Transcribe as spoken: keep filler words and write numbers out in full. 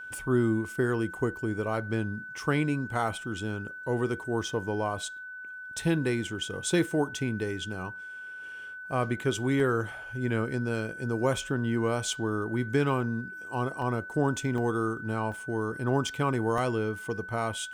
through fairly quickly that I've been training pastors in over the course of the last ten days or so, say fourteen days now, uh, because we are, you know, in the in the Western U S where we've been on, on on a quarantine order now for in Orange County where I live for the past